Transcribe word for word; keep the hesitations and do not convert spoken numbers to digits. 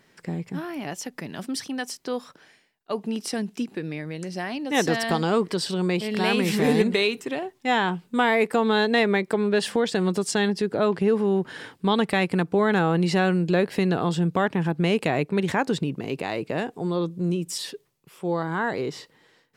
kijken. Ah ja, dat zou kunnen. Of misschien dat ze toch ook niet zo'n type meer willen zijn. Dat ja, dat kan ook. Dat ze er een beetje klaar mee zijn. Willen beteren. Ja, maar ik kan me, nee, maar ik kan me best voorstellen, want dat zijn natuurlijk ook heel veel mannen kijken naar porno en die zouden het leuk vinden als hun partner gaat meekijken, maar die gaat dus niet meekijken, omdat het niets voor haar is.